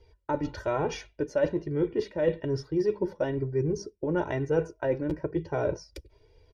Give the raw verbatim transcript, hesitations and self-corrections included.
Arbitrage bezeichnet die Möglichkeit eines risikofreien Gewinns ohne Einsatz eigenen Kapitals.